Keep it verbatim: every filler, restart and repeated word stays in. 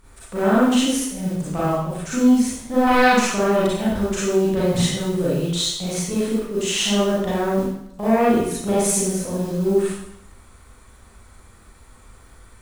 Branches and the bark of trees, and a large white apple tree bent over it, as if it would shower down all its blessings on the roof.